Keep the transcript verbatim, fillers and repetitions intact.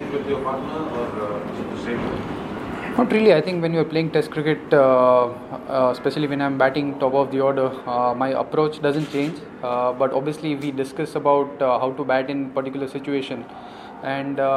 With your partner or uh, the same? Not really. I think when you're playing Test cricket, uh, uh, especially when I'm batting top of the order, uh, my approach doesn't change. Uh, but obviously, we discuss about uh, how to bat in particular situation, and. Uh,